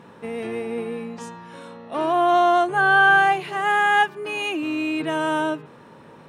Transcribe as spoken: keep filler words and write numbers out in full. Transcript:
All I have need of